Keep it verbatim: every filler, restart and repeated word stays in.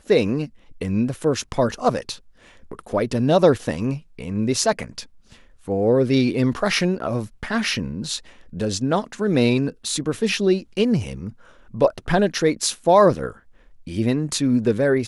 thing in the first part of it, but quite another thing in the second. For the impression of passions does not remain superficially in him, but penetrates farther, even to the very